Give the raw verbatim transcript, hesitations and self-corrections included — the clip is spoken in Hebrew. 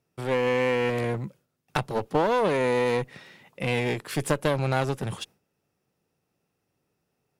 ואפרופו, קפיצת האמונה הזאת, אני חושב,